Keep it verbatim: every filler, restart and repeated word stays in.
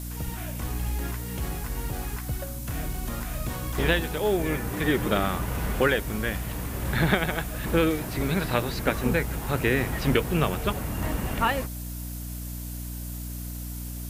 인사해주세요. 오, 오늘 되게 예쁘다. 원래 예쁜데. 지금 행사 다섯 시까지인데 급하게 지금 몇 분 남았죠? 아예